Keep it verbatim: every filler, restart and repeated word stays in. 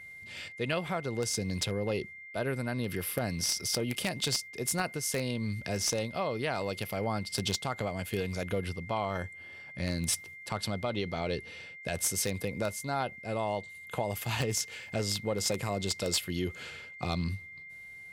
They know how to listen and to relate better than any of your friends. So you can't just, it's not the same as saying, oh yeah, like if I wanted to just talk about my feelings, I'd go to the bar and talk to my buddy about it. That's the same thing. That's not at all qualifies as what a psychologist does for you. Um,